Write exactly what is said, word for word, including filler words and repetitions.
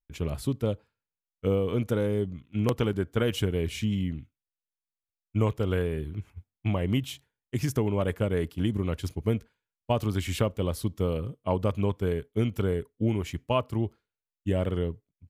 zece la sută. Între notele de trecere și notele mai mici există un oarecare echilibru în acest moment. patruzeci și șapte la sută au dat note între unu și patru, iar